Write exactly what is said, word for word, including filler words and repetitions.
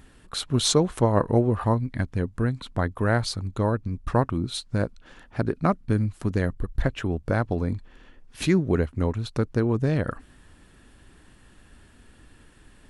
were so far overhung at their brinks by grass and garden produce that, had it not been for their perpetual babbling, few would have noticed that they were there.